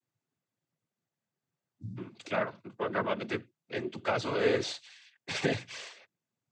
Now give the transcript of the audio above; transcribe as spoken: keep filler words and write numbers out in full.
Claro, pues normalmente en tu caso es